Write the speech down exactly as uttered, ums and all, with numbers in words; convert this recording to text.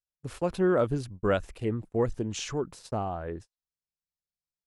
The flutter of his breath came forth in short sighs.